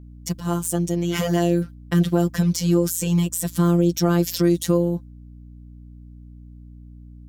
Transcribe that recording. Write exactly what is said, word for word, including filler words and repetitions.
to pass underneath. Hello, and welcome to your scenic safari drive-through tour.